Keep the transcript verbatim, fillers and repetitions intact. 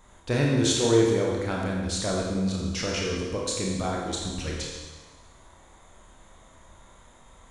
To him, the story of the old cabin, the skeletons, and the treasure of the buckskin bag was complete.